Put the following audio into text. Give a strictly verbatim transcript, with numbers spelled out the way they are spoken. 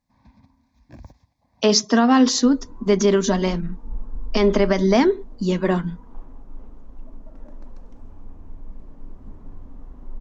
Es troba al sud de Jerusalem, entre Betlem i Hebron.